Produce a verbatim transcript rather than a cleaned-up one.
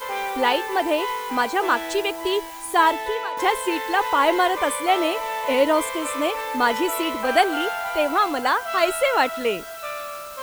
फ्लाईटमध्ये माझ्या मागची व्यक्ती सारखी माझ्या सीटला पाय मारत असल्याने एअर होस्टेसने माझी सीट बदलली तेव्हा मला हायसे वाटले.